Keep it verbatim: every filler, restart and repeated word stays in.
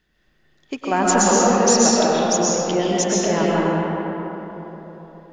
He glances over his spectacles and begins again.